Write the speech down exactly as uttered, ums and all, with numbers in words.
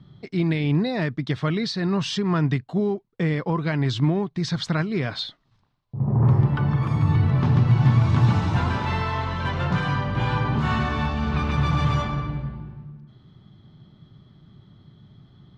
Είναι η νέα επικεφαλής ενός σημαντικού ε, οργανισμού της Αυστραλίας.